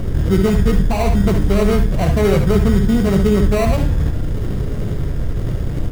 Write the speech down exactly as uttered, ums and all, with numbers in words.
We can switch thousands of servers, uh, sorry, of virtual machines on a single server.